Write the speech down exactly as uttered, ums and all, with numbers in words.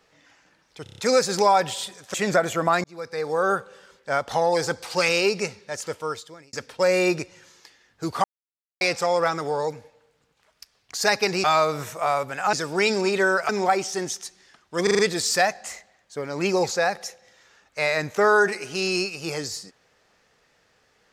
Tertullus' Lodge, I'll just remind you what they were. Uh, Paul is a plague. That's the first one. He's a plague who causes riots all around the world. Second, he's of, of an, he's a ringleader, unlicensed religious sect, so an illegal sect. And third, he, he has